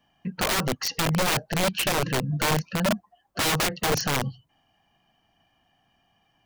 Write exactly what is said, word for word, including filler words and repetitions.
To Alex, and he had three children: Dalton, Talbot and Sally.